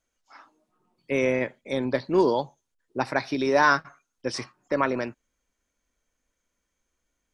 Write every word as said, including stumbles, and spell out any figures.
eh, en desnudo la fragilidad del sistema alimentario.